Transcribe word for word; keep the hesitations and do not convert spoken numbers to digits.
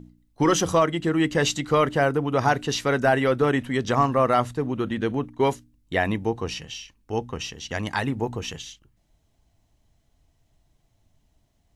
کوروش خارگی که روی کشتی کار کرده بود و هر کشور دریاداری توی جهان را رفته بود و دیده بود گفت یعنی بکشش، بکشش، یعنی علی بکشش.